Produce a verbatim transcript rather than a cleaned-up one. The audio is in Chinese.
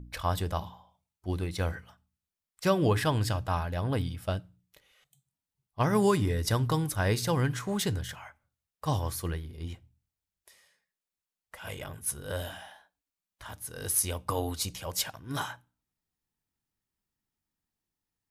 察觉到不对劲儿了，将我上下打量了一番，而我也将刚才萧然出现的事儿告诉了爷爷。看样子他这是要勾起条墙了。